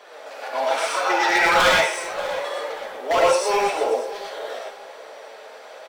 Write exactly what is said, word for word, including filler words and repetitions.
One spoonful.